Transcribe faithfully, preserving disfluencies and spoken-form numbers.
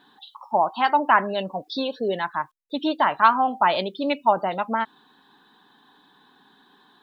ขอแค่ต้องการเงินของพี่คืนน่ะค่ะที่พี่จ่ายค่าห้องไปอันนี้พี่ไม่พอใจมากๆ